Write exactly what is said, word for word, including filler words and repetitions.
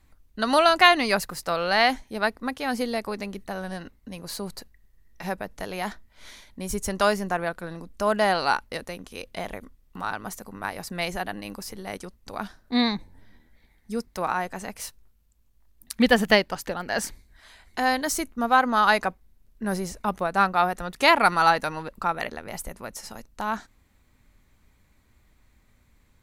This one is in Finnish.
No mulla on käynyt joskus tolleen, ja vaikka mäkin on silleen kuitenkin tällainen niinku suht höpöttelijä, niin sit sen toisen tarvii olla kyllä niinku todella jotenkin eri maailmasta, kun mä, jos me ei saada niinku silleen juttua, mm. juttua aikaiseksi. Mitä sä teit tossa tilanteessa? Öö, no sit mä varmaan aika, no siis apua, tää on kauheata, mutta kerran mä laitoin mun kaverille viestiä, että voit sä soittaa.